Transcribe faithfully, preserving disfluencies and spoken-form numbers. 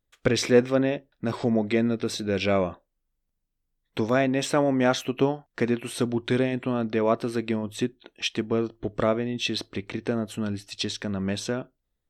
в преследване на хомогенната си държава. Това е не само мястото, където саботирането на делата за геноцид ще бъдат поправени чрез прикрита националистическа намеса,